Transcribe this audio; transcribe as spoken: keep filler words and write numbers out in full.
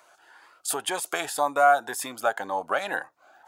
So just based on that, this seems like a no-brainer.